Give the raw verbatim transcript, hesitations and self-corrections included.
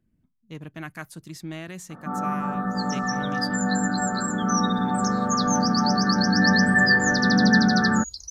E πρέπει να κάτσω τρεις μέρες, έκατσα δέκα νομίζω.